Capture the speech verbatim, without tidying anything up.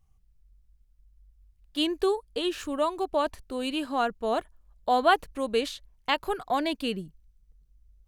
কিন্তু এই সুড়ঙ্গপথ তৈরি হওয়ার পর অবাধ প্রবেশ এখন অনেকেরই